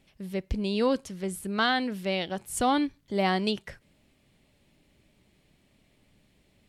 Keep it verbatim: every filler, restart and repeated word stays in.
ופניות וזמן ורצון להעניק.